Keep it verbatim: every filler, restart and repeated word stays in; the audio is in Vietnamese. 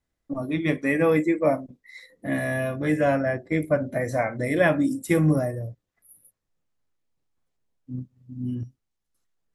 ở cái việc đấy thôi, chứ còn à, bây giờ là cái phần tài sản đấy là bị chia mười rồi. Ừ. Ừ.